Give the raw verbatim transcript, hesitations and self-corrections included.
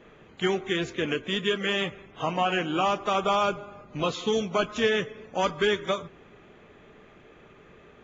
क्योंकि इसके नतीजे में हमारे लातादाद मासूम बच्चे और बे